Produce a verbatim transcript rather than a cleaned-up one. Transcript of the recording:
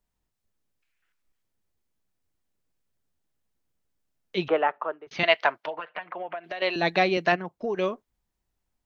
Y que las condiciones tampoco están como para andar en la calle tan oscuro.